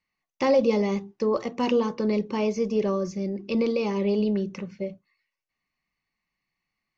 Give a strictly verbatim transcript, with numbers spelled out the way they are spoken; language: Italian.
Tale dialetto è parlato nel paese di Rosen e nelle aree limitrofe.